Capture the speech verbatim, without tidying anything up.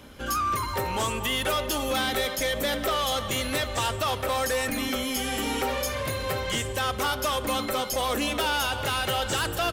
मंदिर दुआरे केबे तो दिने पाद पड़ेनी गीता भागवत पढ़िबा तार जात